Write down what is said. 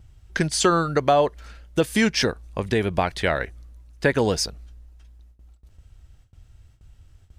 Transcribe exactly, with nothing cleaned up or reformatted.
concerned about the future of David Bakhtiari. Take a listen.